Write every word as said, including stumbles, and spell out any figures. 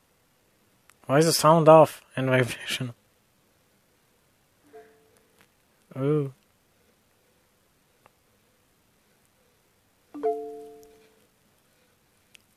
Why is the sound off and vibration? Oh.